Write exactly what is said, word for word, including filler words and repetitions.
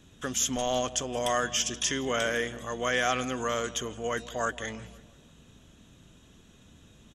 from small to large to two-way, or way out on the road to avoid parking.